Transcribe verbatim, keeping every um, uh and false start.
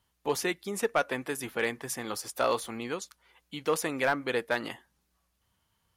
Posee quince patentes diferentes en los Estados Unidos y dos en Gran Bretaña.